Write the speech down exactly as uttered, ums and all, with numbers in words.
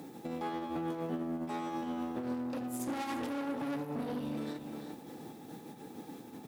It's like you're with me.